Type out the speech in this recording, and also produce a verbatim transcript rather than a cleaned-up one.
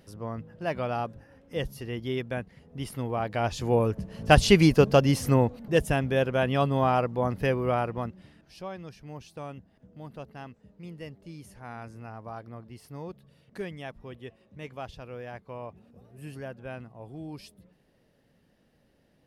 Legalább egyszer egy évben disznóvágás volt. Tehát sivított a disznó decemberben, januárban, februárban. Sajnos mostan mondhatnám minden tíz háznál vágnak disznót. Könnyebb, hogy megvásárolják az üzletben a húst.